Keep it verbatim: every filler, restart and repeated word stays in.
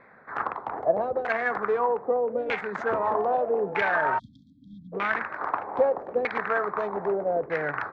And how about a hand for the Old Crow Medicine Show? I love these guys. Marty? Chet, thank you for everything you're doing out there.